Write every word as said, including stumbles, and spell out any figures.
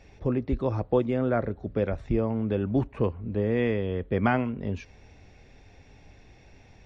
políticos apoyen la recuperación del busto de Pemán en su